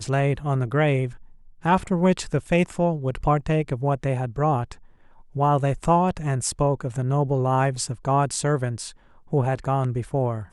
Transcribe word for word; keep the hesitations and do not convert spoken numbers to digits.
laid on the grave, after which the faithful would partake of what they had brought, while they thought and spoke of the noble lives of God's servants who had gone before.